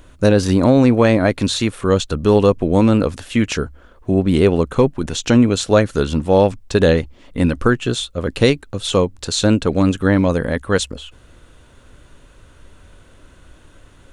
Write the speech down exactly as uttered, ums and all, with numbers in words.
That is the only way I can see for us to build up a woman of the future who will be able to cope with the strenuous life that is involved today in the purchase of a cake of soap to send to one's grandmother at Christmas.